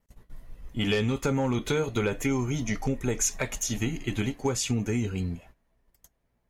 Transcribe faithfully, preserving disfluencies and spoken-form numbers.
Il est notamment l'auteur de la théorie du complexe activé et de l'équation d'Eyring.